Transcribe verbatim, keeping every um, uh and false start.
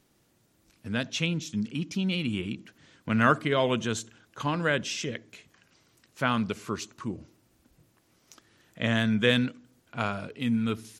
And that changed in eighteen eighty-eight when archaeologist Konrad Schick found the first pool. And then uh, in the